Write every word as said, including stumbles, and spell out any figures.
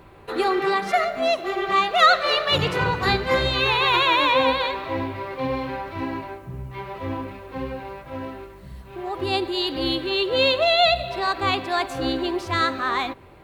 用歌声迎来了美美的春天，无边的绿云遮盖着青山。